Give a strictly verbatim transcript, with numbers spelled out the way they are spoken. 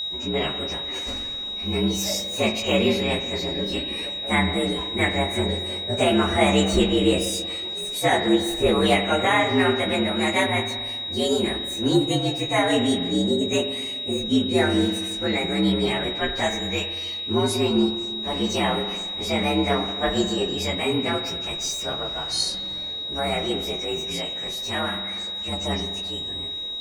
Prawda. Przynajmniej ze cztery, że jak to, że ludzie tam byli nawracani do tej mohery, ciebie wiesz, z przodu i z tyłu, jak ogarną, to będą nadawać dzień i noc. Nigdy nie czytały Biblii, nigdy z Biblią nic wspólnego nie miały, podczas gdy murzyni powiedziały, że będą, powiedzieli, że będą czytać Słowo Boże. Bo ja wiem, że to jest grzech Kościoła katolickiego.